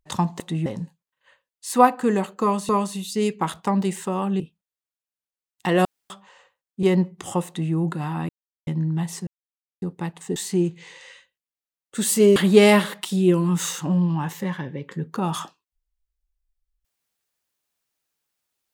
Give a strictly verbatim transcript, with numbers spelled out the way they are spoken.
trente de yuan, soit que leurs corps usés par tant d'efforts les... Alors, il y a une prof de yoga, il y a une massopiathe, c'est tous ces barrières qui ont, ont affaire avec le corps.